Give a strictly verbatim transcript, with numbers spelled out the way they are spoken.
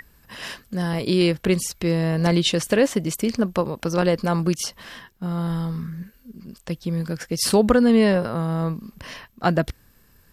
И, в принципе, наличие стресса действительно позволяет нам быть такими, как сказать, собранными, адаптивными,